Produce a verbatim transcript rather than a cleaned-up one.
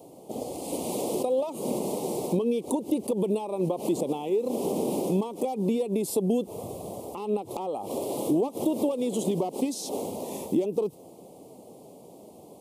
telah mengikuti kebenaran baptisan air, maka dia disebut anak Allah. Waktu Tuhan Yesus dibaptis, yang ter